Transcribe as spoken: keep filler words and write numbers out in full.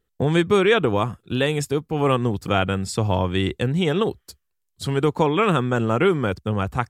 Om vi börjar då, längst upp på våra notvärden så har vi en helnot. Så om vi då kollar det här mellanrummet med de här